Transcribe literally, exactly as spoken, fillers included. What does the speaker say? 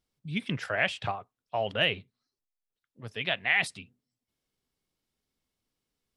you can trash talk all day, but they got nasty.